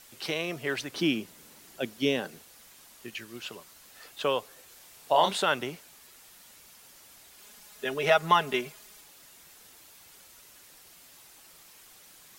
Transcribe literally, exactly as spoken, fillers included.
He came, here's the key, again to Jerusalem. So Palm Sunday, then we have Monday,